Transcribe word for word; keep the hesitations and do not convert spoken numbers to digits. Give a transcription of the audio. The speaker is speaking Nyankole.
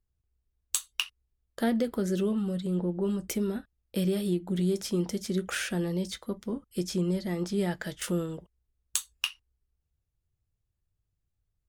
Kadi ekozirwe omu muringo gw'omutima eri ahaiguru y'ekintu ekirikushushana n'ekikopo ekiine erangi ya kacungwa.